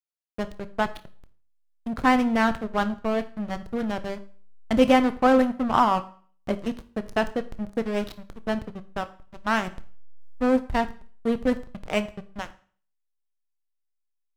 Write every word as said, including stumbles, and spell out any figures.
just for such, inclining now to one course and then to another, and again recoiling from all, as each successive consideration presented itself to her mind, Rose passed sleepless and anxious nights.